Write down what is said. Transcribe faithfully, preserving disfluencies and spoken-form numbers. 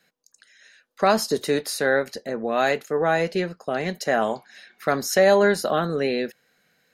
Prostitutes served a wide variety of clientele, from sailors on leave